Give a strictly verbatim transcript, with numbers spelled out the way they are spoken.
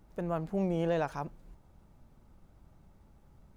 เป็นวันพรุ่งนี้เลยล่ะครับ